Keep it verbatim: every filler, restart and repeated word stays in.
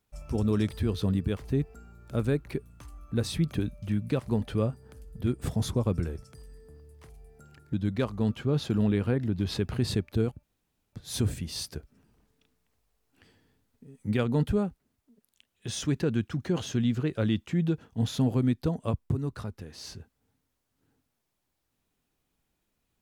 pour nos lectures en liberté avec la suite du Gargantua de François Rabelais. Le de Gargantua selon les règles de ses précepteurs sophistes. Gargantua souhaita de tout cœur se livrer à l'étude en s'en remettant à Ponocrates.